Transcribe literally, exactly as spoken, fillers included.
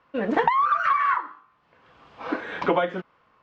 Go back to